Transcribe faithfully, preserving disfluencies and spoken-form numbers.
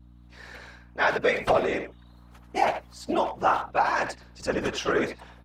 Now the beat volume, yeah, it's not that bad, to tell you the truth.